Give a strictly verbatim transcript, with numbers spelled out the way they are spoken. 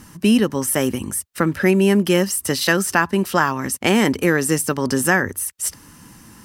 Beatable savings, from premium gifts to show-stopping flowers and irresistible desserts.